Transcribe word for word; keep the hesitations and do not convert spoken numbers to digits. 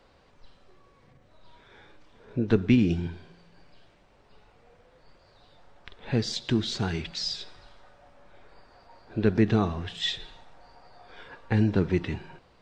The being has two sides, the without and the within.